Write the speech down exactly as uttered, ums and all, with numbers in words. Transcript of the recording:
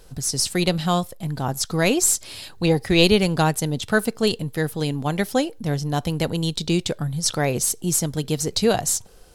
This is freedom, health, and God's grace. We are created in God's image perfectly and fearfully and wonderfully. There is nothing that we need to do to earn His grace. He simply gives it to us.